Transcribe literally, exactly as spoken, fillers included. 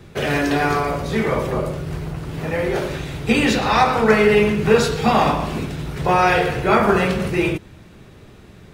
And now zero flow. And there you go. He's operating this pump by governing the